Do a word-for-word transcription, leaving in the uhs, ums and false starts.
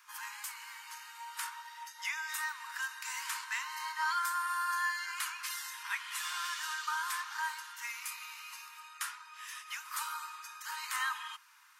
như em gần kề bên anh. Anh nhớ đôi mắt anh thì nhưng không thấy em.